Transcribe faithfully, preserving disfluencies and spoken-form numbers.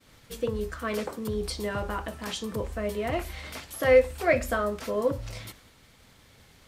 Everything you kind of need to know about a fashion portfolio. So for example,